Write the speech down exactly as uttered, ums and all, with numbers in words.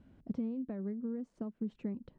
attained by rigorous self-restraint.